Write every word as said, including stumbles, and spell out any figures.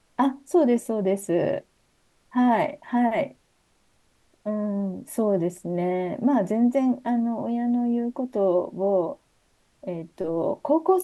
あ、そうです、そうです。はい、はい。うん、そうですね。まあ、全然、あの、親の言うことを、えっと、高校